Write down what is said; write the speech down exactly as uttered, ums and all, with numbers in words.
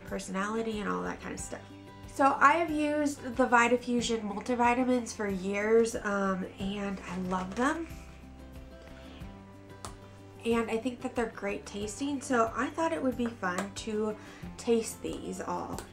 personality and all that kind of stuff. So I have used the Vitafusion multivitamins for years, um, and I love them. And I think that they're great tasting, so I thought it would be fun to taste these all.